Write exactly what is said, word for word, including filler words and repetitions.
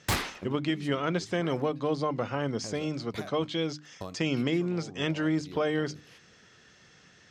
It will give you an understanding of what goes on behind the scenes with the coaches, team meetings, injuries, players.